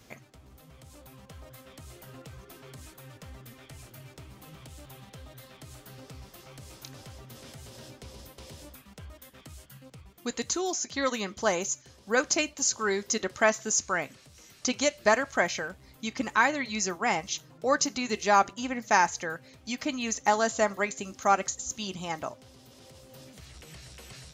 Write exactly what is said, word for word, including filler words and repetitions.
With the tool securely in place, rotate the screw to depress the spring. To get better pressure, you can either use a wrench, or to do the job even faster, you can use L S M Racing Products Speed Handle.